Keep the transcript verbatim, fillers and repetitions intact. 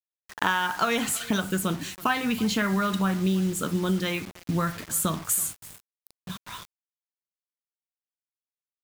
Uh, oh yes, I love this one. Finally, we can share worldwide memes of Monday work sucks.